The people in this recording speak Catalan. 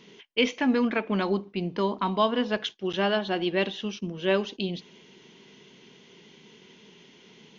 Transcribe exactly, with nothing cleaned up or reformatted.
És també un reconegut pintor amb obres exposades a diversos museus i instituts.